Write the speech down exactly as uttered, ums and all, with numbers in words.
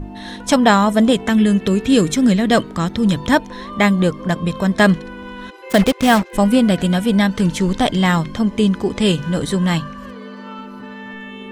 Trong đó, vấn đề tăng lương tối thiểu cho người lao động có thu nhập thấp đang được đặc biệt quan tâm. Phần tiếp theo, phóng viên Đài Tiếng nói Việt Nam thường trú tại Lào thông tin cụ thể nội dung này.